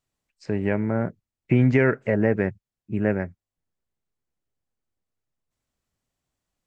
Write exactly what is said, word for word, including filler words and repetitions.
Se llama Finger Eleven. Eleven.